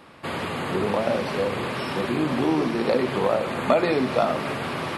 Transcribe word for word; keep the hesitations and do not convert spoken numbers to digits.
Otherwise, uh, what do you do in the right work? Muddy will come.